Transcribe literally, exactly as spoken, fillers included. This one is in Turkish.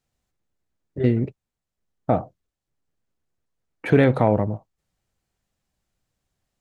Değil. Ha, türev kavramı.